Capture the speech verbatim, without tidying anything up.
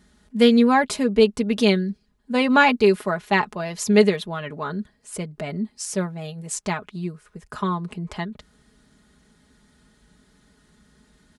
"Then you are too big to begin, though you might do for a fat boy if Smithers wanted one," said Ben, surveying the stout youth with calm contempt.